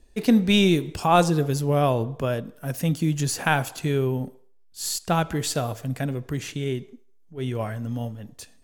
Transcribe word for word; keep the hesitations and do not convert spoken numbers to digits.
It can be positive as well, but I think you just have to stop yourself and kind of appreciate where you are in the moment.